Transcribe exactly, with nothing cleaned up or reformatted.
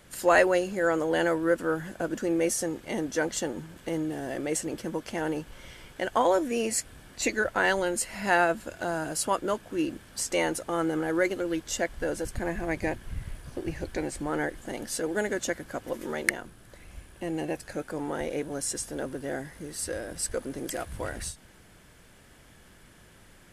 flyway here on the Llano River uh, between Mason and Junction in uh, Mason and Kimball County. And all of these Chigger Islands have uh, swamp milkweed stands on them, and I regularly check those. That's kind of how I got completely hooked on this monarch thing. So we're going to go check a couple of them right now. And uh, that's Coco, my able assistant over there, who's uh, scoping things out for us.